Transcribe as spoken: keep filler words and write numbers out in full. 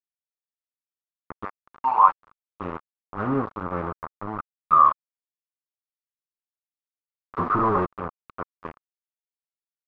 何をすればいいのか分かんないから、プロの意見を使って